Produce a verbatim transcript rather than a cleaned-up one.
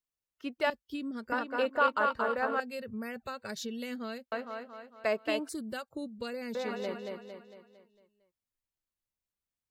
कित्याक की म्हाका एका आठवड्या मागीर मेळपाक आशिल्लें हय पॅकींग सुद्दां खूब बरें आशिल्लें.